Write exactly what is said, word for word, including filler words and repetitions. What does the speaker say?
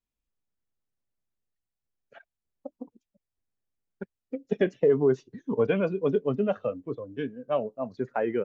这这不行，我真的是，我就我真的很不熟，你就让我让我去猜一个